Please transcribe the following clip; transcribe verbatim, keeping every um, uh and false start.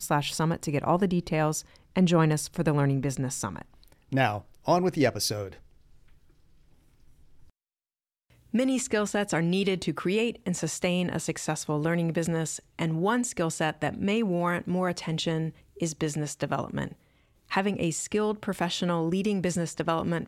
slash summit to get all the details and join us for the Learning Business Summit. Now, on with the episode. Many skill sets are needed to create and sustain a successful learning business, and one skill set that may warrant more attention is business development. Having a skilled professional leading business development